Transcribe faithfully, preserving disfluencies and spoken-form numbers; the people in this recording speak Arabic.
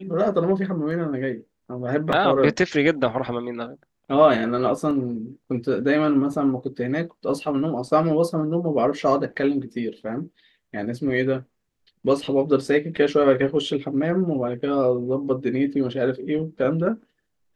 لا طالما في حمامين انا جاي، انا بحب اه حوار. بتفرق جدا حوار حمامين ده. اه يعني انا اصلا كنت دايما مثلا لما كنت هناك كنت اصحى من النوم، اصلا لما بصحى من النوم ما بعرفش اقعد اتكلم كتير، فاهم يعني اسمه ايه ده. بصحى بفضل ساكت كده شويه، بعد كده اخش الحمام وبعد كده اظبط دنيتي ومش عارف ايه والكلام ده.